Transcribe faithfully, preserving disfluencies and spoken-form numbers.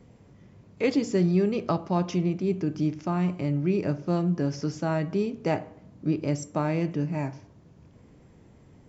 it is a unique opportunity to define and reaffirm the society that we aspire to have